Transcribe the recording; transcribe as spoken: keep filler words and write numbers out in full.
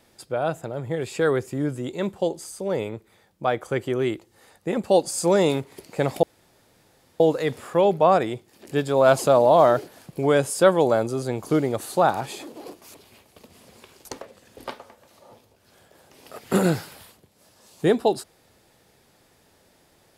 It's Beth, and I'm here to share with you the Impulse Sling by Click Elite. The Impulse Sling can hold a pro body digital S L R with several lenses, including a flash. The Impulse